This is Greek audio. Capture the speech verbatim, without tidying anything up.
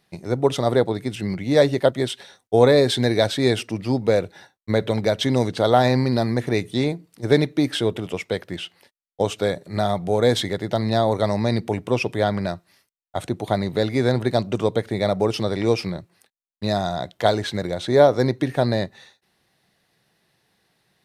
Δεν μπορούσε να βρει από δική της δημιουργία. Είχε κάποιες ωραίες συνεργασίες του Τζούμπερ με τον Γκατσίνοβιτς, αλλά έμειναν μέχρι εκεί. Δεν υπήρξε ο τρίτος παίκτης ώστε να μπορέσει, γιατί ήταν μια οργανωμένη πολυπρόσωπη άμυνα αυτή που είχαν οι Βέλγοι. Δεν βρήκαν τον τρίτο παίκτη για να μπορέσουν να τελειώσουν μια καλή συνεργασία. Δεν υπήρχαν